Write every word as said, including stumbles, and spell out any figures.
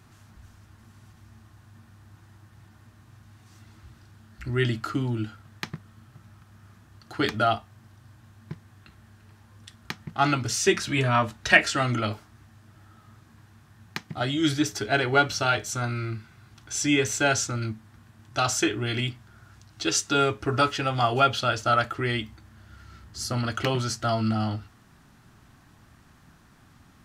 Really cool. Quit that. And number six, we have Text Wrangler. I use this to edit websites and C S S, and that's it really. Just the production of my websites that I create. So I'm going to close this down now.